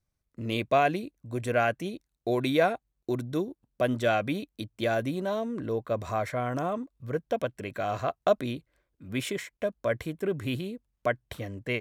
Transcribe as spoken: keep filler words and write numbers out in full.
नेपाली, गुजराती, ओडिया, उर्दू, पञ्जाबी इत्यादीनां लोकभाषाणां वृत्तपत्रिकाः अपि विशिष्टपठितृभिः पठ्यन्ते।